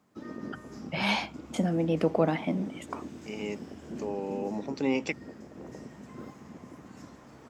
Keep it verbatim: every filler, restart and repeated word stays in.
えー、ちなみにどこら辺ですか？えーっと、もう本当に結